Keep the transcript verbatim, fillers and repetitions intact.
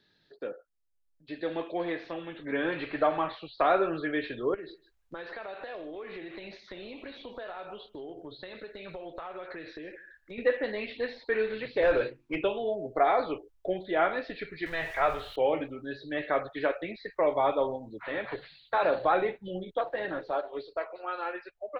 de ter uma correção muito grande, que dá uma assustada nos investidores, mas, cara, até hoje ele tem sempre superado os topos, sempre tem voltado a crescer, independente desses períodos de queda. Então, no longo prazo, confiar nesse tipo de mercado sólido, nesse mercado que já tem se provado ao longo do tempo, cara, vale muito a pena, sabe? Você está com uma análise completamente